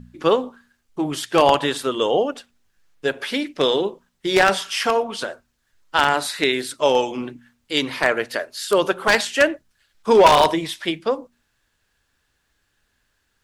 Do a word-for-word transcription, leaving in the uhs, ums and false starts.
people whose God is the Lord, the people he has chosen as his own inheritance. So the question, who are these people?